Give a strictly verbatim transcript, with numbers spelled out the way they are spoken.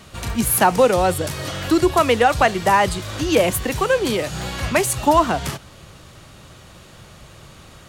E saborosa. Tudo com a melhor qualidade e extra economia. Mas corra!